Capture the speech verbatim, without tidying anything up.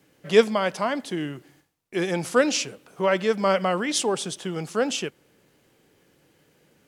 give my time to in friendship, who I give my, my resources to in friendship.